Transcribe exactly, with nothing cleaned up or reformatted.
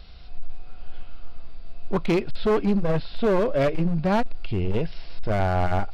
Okay, so in the so uh, in that case, uh,